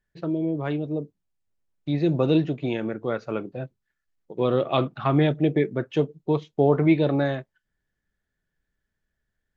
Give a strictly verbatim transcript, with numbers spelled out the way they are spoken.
समय में भाई मतलब चीजें बदल चुकी हैं, मेरे को ऐसा लगता है। और अग, हमें अपने पे- बच्चों को सपोर्ट भी करना है।